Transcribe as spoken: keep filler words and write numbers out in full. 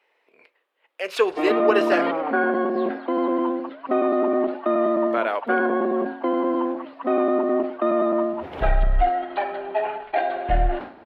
And so then what does that mean? Flat out biblical.